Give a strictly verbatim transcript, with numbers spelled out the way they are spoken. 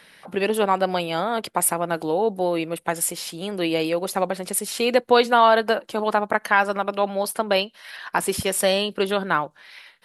o primeiro Jornal da Manhã, que passava na Globo, e meus pais assistindo, e aí eu gostava bastante de assistir, e depois, na hora da- que eu voltava pra casa, na hora do almoço também, assistia sempre o jornal.